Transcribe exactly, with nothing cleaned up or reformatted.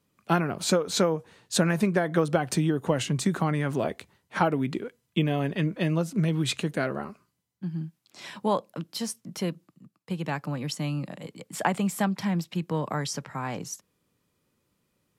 I don't know. So, so, so, and I think that goes back to your question too, Connie, of like, how do we do it? You know, and, and, and let's, maybe we should kick that around. Mm-hmm. Well, just to piggyback on what you're saying, I think sometimes people are surprised